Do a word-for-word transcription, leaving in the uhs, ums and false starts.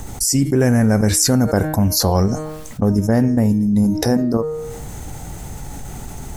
Possibile nella versione per console, lo divenne in Nintendo